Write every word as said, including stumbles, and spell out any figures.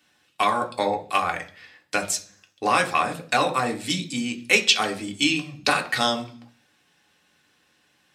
R O I. That's Livehive, L I V E H I V E dot com